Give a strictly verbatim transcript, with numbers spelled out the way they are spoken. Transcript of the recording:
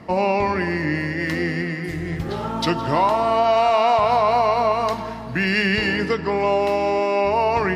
Glory to God be the glory.